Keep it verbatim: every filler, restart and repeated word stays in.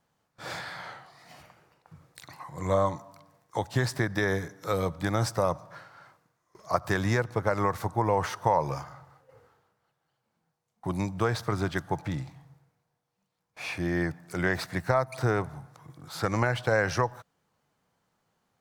la o chestie de, din ăsta atelier pe care l-au făcut la o școală cu doisprezece copii. Și le-au explicat, se numește aia joc